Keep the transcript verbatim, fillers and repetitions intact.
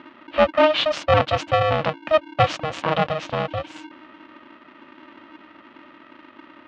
Your Gracious Majesty made a good business out of these ladies.